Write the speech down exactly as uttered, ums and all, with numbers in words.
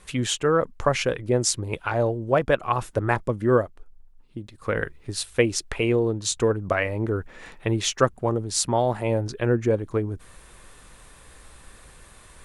If you stir up Prussia against me, I'll wipe it off the map of Europe," he declared, his face pale and distorted by anger, and he struck one of his small hands energetically with